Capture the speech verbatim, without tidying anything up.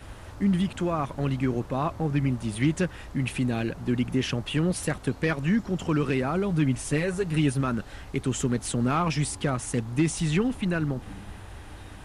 Une victoire en Ligue Europa en deux mille dix-huit, une finale de Ligue des Champions, certes perdue contre le Real en deux mille seize. Griezmann est au sommet de son art jusqu'à cette décision finalement